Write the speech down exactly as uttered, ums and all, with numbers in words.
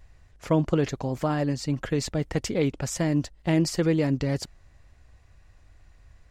from political violence increased by thirty-eight percent, and civilian deaths